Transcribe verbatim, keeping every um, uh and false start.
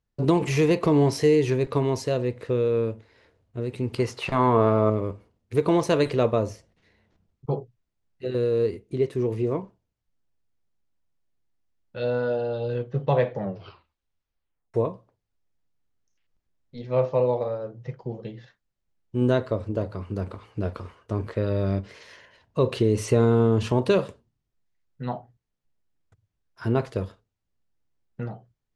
Donc, je vais commencer, je vais commencer avec, euh, avec une question. euh, je vais commencer avec la base. Bon, Euh, il est toujours vivant? euh, je peux pas répondre. Quoi? Il va falloir euh, découvrir. D'accord, d'accord, d'accord, d'accord. Donc, euh, ok, c'est un chanteur, Non, un acteur, non,